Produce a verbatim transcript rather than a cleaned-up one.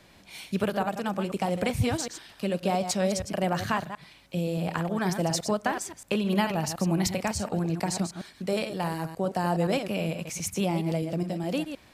Y por otra parte, una política de precios que lo que ha hecho es rebajar eh, algunas de las cuotas, eliminarlas, como en este caso o en el caso de la cuota bebé que existía en el Ayuntamiento de Madrid.